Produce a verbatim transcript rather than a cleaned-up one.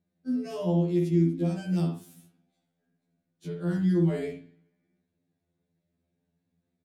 You know if you've done enough to earn your way